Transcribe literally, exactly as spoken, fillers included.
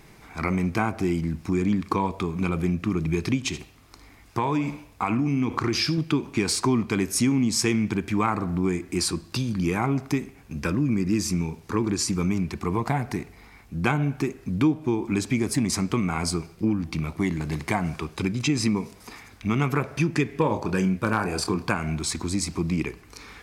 Rammentate il pueril coto nell'avventura di Beatrice? Poi alunno cresciuto che ascolta lezioni sempre più ardue e sottili e alte, da lui medesimo progressivamente provocate, Dante, dopo le spiegazioni di San Tommaso, ultima quella del canto tredicesimo, non avrà più che poco da imparare ascoltando, se così si può dire.